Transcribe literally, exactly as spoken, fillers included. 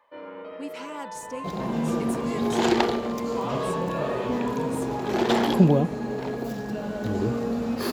We've had statements, incidents, reports. 뭐야?